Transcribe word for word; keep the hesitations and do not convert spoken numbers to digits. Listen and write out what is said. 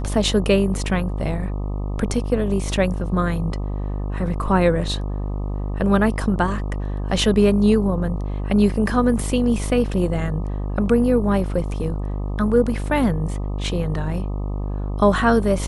Perhaps I shall gain strength there, particularly strength of mind. I require it. And when I come back, I shall be a new woman, and you can come and see me safely then, and bring your wife with you, and we'll be friends, she and I. Oh, how this